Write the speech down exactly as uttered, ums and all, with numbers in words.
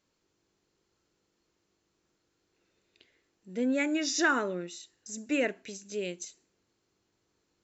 да я не жалуюсь сбер пиздеть